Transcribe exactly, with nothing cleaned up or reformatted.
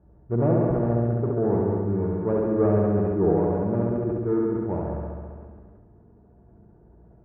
The man glanced at the mooring wheel slightly rising ashore and noted the disturbed quiet.